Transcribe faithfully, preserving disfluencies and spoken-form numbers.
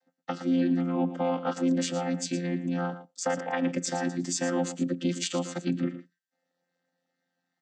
Auch hier in Europa, auch in der Schweiz, hier reden ja seit einiger Zeit wieder sehr oft über Giftstoffe, über